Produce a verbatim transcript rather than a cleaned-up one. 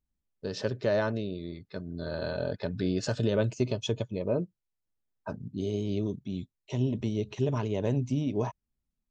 شركة يعني كان آه، كان بيسافر اليابان كتير، كان في شركة في اليابان. بي- بيتكلم بيتكلم على اليابان دي